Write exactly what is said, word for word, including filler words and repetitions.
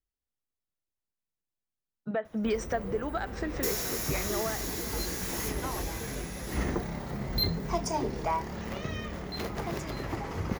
بس بيستبدلوه بقى بفلفل اسود، يعني هو 타짜입니다. 타짜입니다.